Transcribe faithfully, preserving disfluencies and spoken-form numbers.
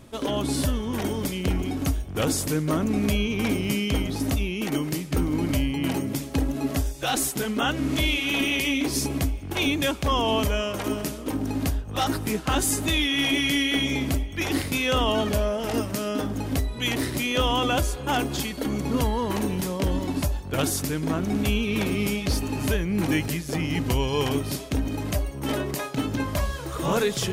آسونی دست من نیست اینو میدونی، دست من نیست این حالم، وقتی هستی بی خیالم، بی خیال از هرچی تو دنیاست. دست من نیست زندگی زیباست، کار چه